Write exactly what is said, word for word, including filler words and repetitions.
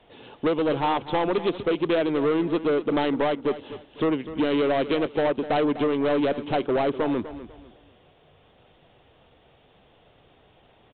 level at half-time. What did you speak about in the rooms at the, the main break that sort of, you know, you identified that they were doing well, you had to take away from them?